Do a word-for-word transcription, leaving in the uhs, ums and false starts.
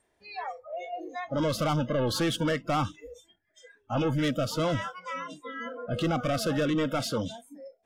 para mostrarmos para vocês como é que está a movimentação aqui na praça de alimentação.